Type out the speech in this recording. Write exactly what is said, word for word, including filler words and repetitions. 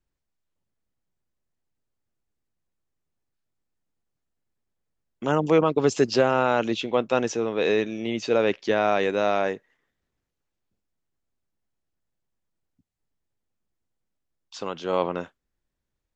Ma non voglio manco festeggiarli, cinquanta anni è stato ve- l'inizio della vecchiaia, dai. Sono giovane.